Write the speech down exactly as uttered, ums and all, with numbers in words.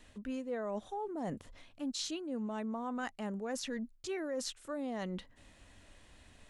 be there a whole month, and she knew my mama and was her dearest friend.